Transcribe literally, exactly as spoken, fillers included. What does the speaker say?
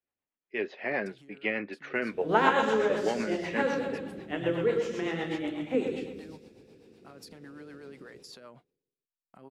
His hands began to tremble. Lazarus the woman is hesitant, and the rich man in hate. Oh, it's going to be really, really great. So.